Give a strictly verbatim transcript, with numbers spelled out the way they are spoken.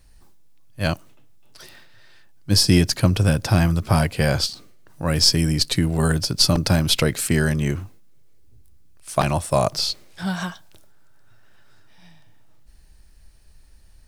Yeah. Missy, it's come to that time in the podcast where I say these two words that sometimes strike fear in you. Final thoughts.